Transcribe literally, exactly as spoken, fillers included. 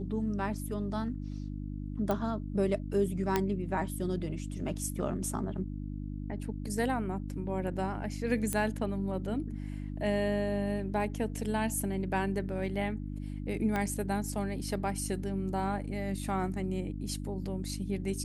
olduğum versiyondan daha böyle özgüvenli bir versiyona dönüştürmek istiyorum sanırım. Ya çok güzel anlattın bu arada. Aşırı güzel tanımladın. Ee, belki hatırlarsın hani ben de böyle e, üniversiteden sonra işe başladığımda e, şu an hani iş bulduğum şehirde hiç